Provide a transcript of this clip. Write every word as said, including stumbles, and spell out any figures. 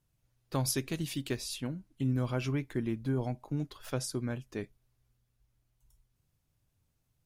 Dans ces qualifications, il n'aura joué que les deux rencontres face aux Maltais.